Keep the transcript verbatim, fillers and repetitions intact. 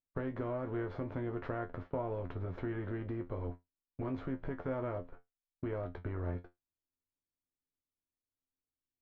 Pray God we have something of a track to follow to the Three Degree Depot. Once we pick that up, we ought to be right.